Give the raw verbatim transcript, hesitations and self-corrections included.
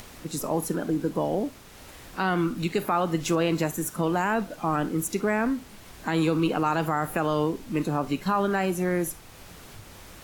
which is ultimately the goal. Um, you can follow the Joy and Justice Collab on Instagram, and you'll meet a lot of our fellow mental health decolonizers,